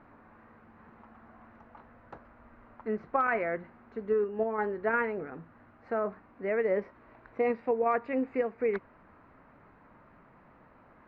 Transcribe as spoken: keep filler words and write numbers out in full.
inspired to do more in the dining room. So there it is. Thanks for watching. Feel free to